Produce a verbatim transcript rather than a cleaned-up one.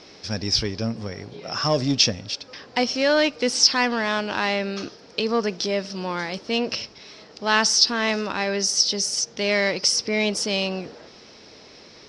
twenty-three, don't we? How have you changed? I feel like this time around I'm able to give more. I think last time I was just there experiencing